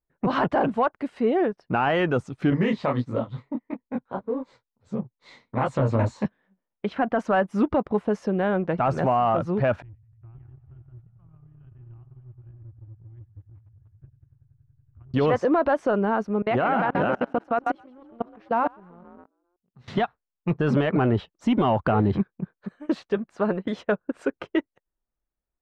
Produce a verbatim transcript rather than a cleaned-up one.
Boah, hat da ein Wort gefehlt? Nein, das für mich, habe ich gesagt. So. Was, was, was? Ich fand, das war jetzt super professionell und gleich Das beim ersten war Versuch. perfekt. Ich Jos. werde immer besser, ne? Also man merkt, Ja, ja. dass ich vor zwanzig Minuten noch geschlafen habe. Ja, das merkt man nicht. Sieht man auch gar nicht. Stimmt zwar nicht, aber ist okay.